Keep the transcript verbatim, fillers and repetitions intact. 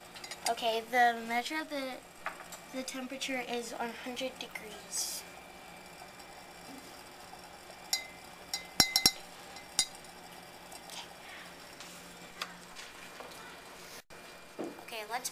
Okay, the measure of the, the temperature is one hundred degrees. Okay, let's